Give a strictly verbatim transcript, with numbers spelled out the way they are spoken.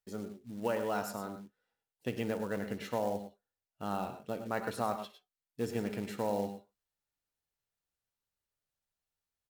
and way less on thinking that we're going to control, uh, like Microsoft is going to control